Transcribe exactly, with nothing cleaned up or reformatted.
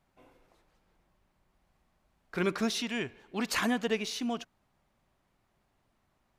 그러면 그 씨를 우리 자녀들에게 심어줘.